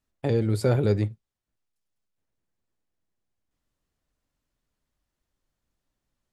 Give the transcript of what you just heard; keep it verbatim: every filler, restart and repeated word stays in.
حلو، سهلة دي.